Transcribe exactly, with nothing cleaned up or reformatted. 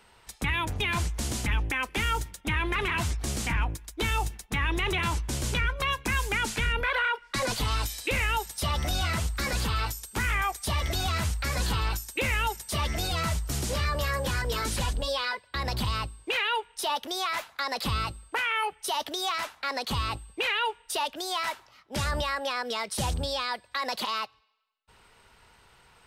Meow, meow, meow, meow, meow, meow, meow, meow, meow, meow, meow, meow, meow, meow, meow, meow, meow, meow, meow. I'm a cat. Meow. Check me out. I'm a cat. Meow. Check me out. I'm a cat. Meow. Check me out. Meow, meow, meow, meow. Check me out. I'm a cat. Meow. Check me out. I'm a cat. Meow. Check me out. I'm a cat. Meow. Check me out. Meow, meow, meow, meow. Check me out. I'm a cat.